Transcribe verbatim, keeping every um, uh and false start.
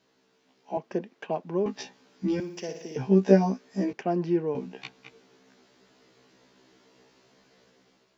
Orchid Club Road, New Cathay Hotel, and Kranji Road.